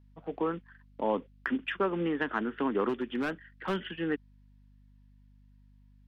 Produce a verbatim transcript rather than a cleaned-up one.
혹은 어, 추가 금리 인상 가능성을 열어두지만 현 수준의